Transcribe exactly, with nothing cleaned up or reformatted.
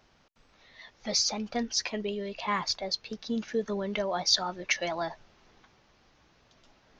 The sentence can be recast as peeking through the window I saw the trailer.